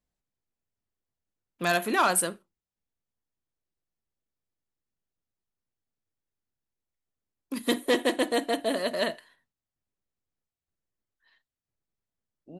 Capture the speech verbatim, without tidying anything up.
Maravilhosa.